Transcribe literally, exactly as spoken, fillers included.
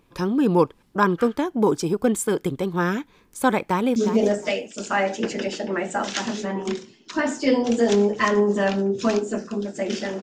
tháng mười một, đoàn công tác Bộ Chỉ huy Quân sự tỉnh Thanh Hóa do Đại tá Lê Văn